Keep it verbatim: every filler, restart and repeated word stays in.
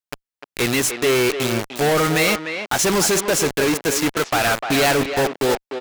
en este informe. Hacemos estas entrevistas siempre para ampliar un poco